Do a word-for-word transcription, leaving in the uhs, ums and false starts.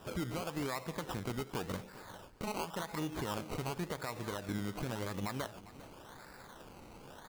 più zero virgola otto per cento di ottobre. Però anche la produzione, soprattutto a causa della diminuzione della domanda